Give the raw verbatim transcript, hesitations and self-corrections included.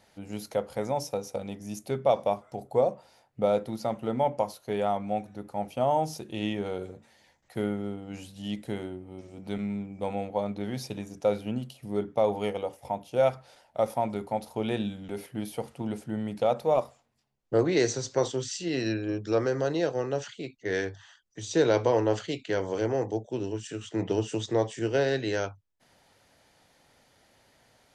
Jusqu'à présent, ça, ça n'existe pas. Par, pourquoi? Bah, tout simplement parce qu'il y a un manque de confiance et euh, que je dis que de- dans mon point de vue, c'est les États-Unis qui ne veulent pas ouvrir leurs frontières afin de contrôler le flux, surtout le flux migratoire. Ben oui, et ça se passe aussi euh, de la même manière en Afrique. Euh, Tu sais, là-bas en Afrique, il y a vraiment beaucoup de ressources, de ressources naturelles. Il y a,